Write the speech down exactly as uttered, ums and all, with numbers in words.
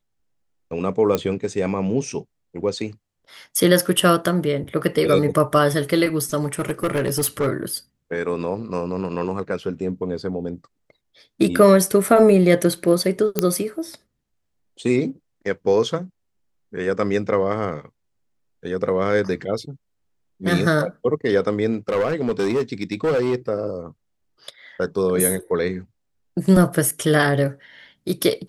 una población que se llama Muso, algo así. Sí, la he escuchado también. Lo que te digo, a mi Pero, papá es el que le gusta mucho recorrer esos pueblos. pero no, no, no, no, no nos alcanzó el tiempo en ese momento. ¿Y Y cómo es tu familia, tu esposa y tus dos hijos? sí, mi esposa, ella también trabaja, ella trabaja desde casa. Mi hijo Ajá. mayor, que ella también trabaja, y como te dije, chiquitico, ahí está, está todavía en el colegio. No, pues claro. ¿Y qué,